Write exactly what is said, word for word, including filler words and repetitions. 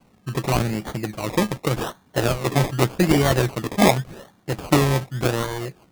بتواني تسجل معكم. Of course إذا كنت بتسجل هذا التليفون تصير